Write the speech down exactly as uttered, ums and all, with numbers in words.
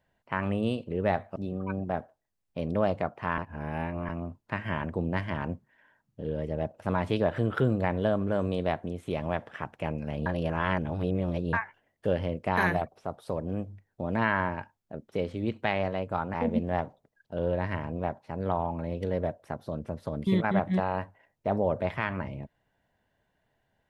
ทางนี้หรือแบบยิงแบบเห็นด้วยกับทางทางทหารกลุ่มทหารเออจะแบบสมาชิกแบบครึ่งครึ่งกันเริ่มเริ่มมีแบบมีเสียงแบบขัดกันอะไรอย่างเงี้ยในร้านน้องมีมีอะไรอย่างงี้ค่ะเกิดเหตุการณ์แบบค่ะสับสนหัวหน้าแบบเสียชีวิตไปอะไรก่อนกลายเป็นแบบเออทหารแบบชั้นรองอะไรก็เลยแบบสับสนสับสนคิดอืมอืมว่าแบบจะจะโหวตไปข้างไหนครับ